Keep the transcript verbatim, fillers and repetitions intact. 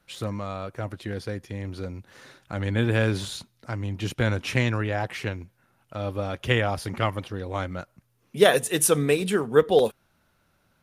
some uh, Conference U S A teams, and I mean it has, I mean, just been a chain reaction of uh, chaos and conference realignment. Yeah, it's it's a major ripple